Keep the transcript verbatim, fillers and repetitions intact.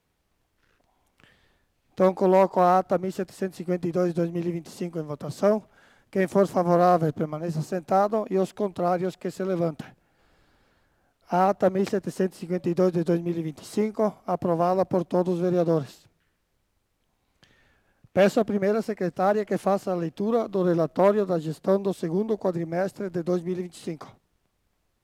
Então, coloco a ata mil setecentos e cinquenta e dois de dois mil e vinte e cinco em votação. Quem for favorável, permaneça sentado, e os contrários, que se levantem. A ata mil setecentos e cinquenta e dois de dois mil e vinte e cinco, aprovada por todos os vereadores. Peço à primeira secretária que faça a leitura do relatório da gestão do segundo quadrimestre de dois mil e vinte e cinco.